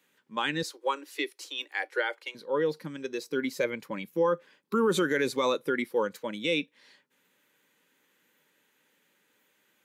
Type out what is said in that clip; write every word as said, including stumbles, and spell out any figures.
minus one fifteen at DraftKings. Orioles come into this thirty-seven twenty-four. Brewers are good as well at thirty-four and twenty-eight.